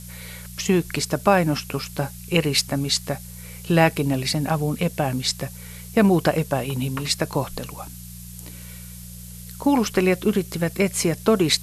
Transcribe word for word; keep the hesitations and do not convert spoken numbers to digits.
psyykkistä painostusta, eristämistä, lääkinnällisen avun epäämistä ja muuta epäinhimillistä kohtelua. Kuulustelijat yrittivät etsiä todisteita